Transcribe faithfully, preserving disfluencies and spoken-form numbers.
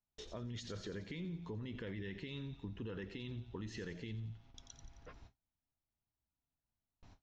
Administrazioarekin, komunikabideekin, kulturarekin, poliziarekin...